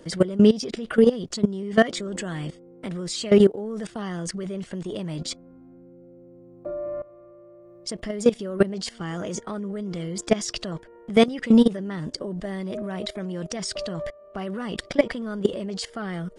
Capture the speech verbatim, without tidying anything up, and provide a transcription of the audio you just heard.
will immediately create a new virtual drive, and will show you all the files within from the image. Suppose if your image file is on Windows desktop, then you can either mount or burn it right from your desktop, by right-clicking on the image file,